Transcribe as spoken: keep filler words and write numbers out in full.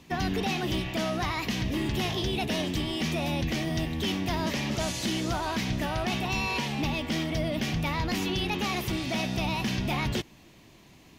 僕でも人は受け入れて生きてく。きっと時を超えて巡る魂だから全て抱き